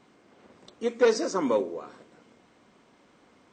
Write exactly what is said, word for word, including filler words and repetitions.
ये कैसे संभव हुआ है?